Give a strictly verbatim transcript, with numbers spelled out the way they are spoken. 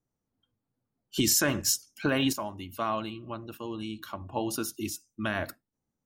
He sings, plays on the violin wonderfully, composes, is mad.